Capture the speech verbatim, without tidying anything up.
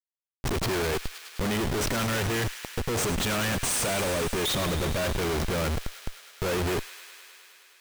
to it. When you get this gun right here, it puts a giant satellite dish onto the back of his gun. Right here.